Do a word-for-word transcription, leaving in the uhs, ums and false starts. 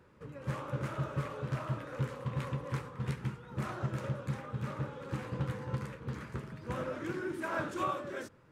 Çok